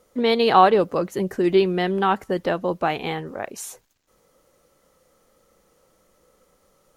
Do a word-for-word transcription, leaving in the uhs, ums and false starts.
Many audiobooks, including Memnoch the Devil by Anne Rice.